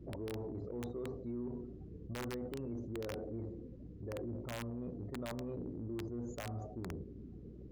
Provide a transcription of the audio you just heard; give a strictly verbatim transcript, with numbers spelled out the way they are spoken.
growth is also still moderating this year if the economy, economy loses some steam.